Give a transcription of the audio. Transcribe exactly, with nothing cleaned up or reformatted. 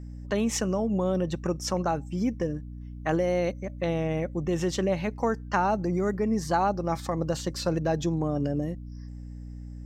potência não humana de produção da vida, ela é, é, o desejo ele é recortado e organizado na forma da sexualidade humana, né?